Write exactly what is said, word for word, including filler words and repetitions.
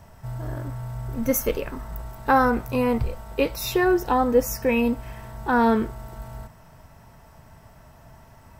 uh, this video. Um, and it shows on the screen um,